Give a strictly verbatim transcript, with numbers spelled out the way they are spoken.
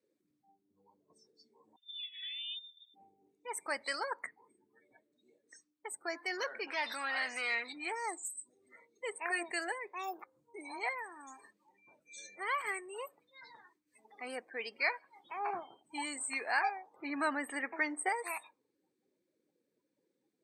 That's quite the look. That's quite the look you got going on there. Yes. That's quite the look. Yeah. Hi, honey. Are you a pretty girl? Yes, you are. Are you Mama's little princess?